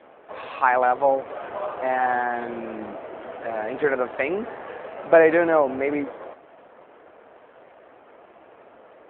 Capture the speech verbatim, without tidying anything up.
high level and uh, Internet of Things, but I don't know, maybe